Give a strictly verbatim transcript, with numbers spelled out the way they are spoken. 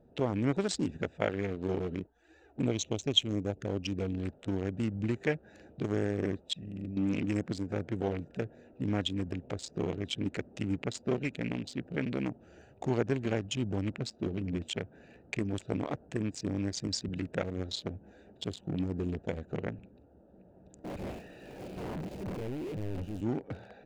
Anni, ma cosa significa fare errori? Una risposta ci viene data oggi dalle letture bibliche, dove ci viene presentata più volte l'immagine del pastore. Ci sono i cattivi pastori che non si prendono cura del gregge, i buoni pastori invece che mostrano attenzione e sensibilità verso ciascuna delle pecore. Poi eh, Gesù